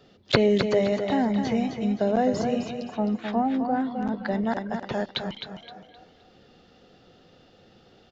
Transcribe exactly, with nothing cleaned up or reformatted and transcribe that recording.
Perezida yatanze imbabazi ku mfungwa magana atatu